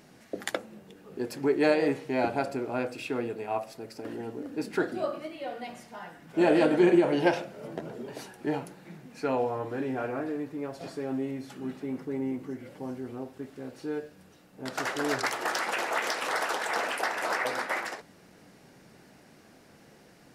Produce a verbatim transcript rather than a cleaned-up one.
It's yeah yeah. It has to. I have to show you in the office next time you're in. It's tricky. We'll do a video next time. Yeah yeah the video yeah yeah. So um, anyhow, do I have anything else to say on these routine cleaning, previous plungers? I don't think that's it. That's it for you.